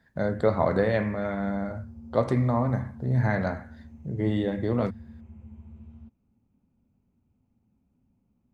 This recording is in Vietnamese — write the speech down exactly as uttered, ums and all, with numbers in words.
ờ, cơ hội để em ờ, có tiếng nói nè. Thứ hai là ghi ờ, kiểu là